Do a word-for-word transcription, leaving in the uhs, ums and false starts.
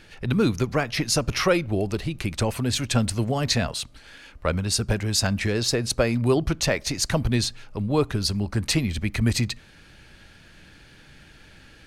in a move that ratchets up a trade war that he kicked off on his return to the White House. Prime Minister Pedro Sanchez said Spain will protect its companies and workers and will continue to be committed